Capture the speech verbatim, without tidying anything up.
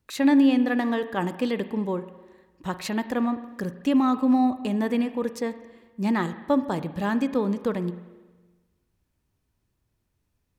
ഭക്ഷണനിയന്ത്രണങ്ങൾ കണക്കിലെടുക്കുമ്പോൾ ഭക്ഷണക്രമം കൃത്യമാകുമോ എന്നതിനെക്കുറിച്ച് ഞാൻ അല്പം പരിഭ്രാന്തി തോന്നിത്തുടങ്ങി.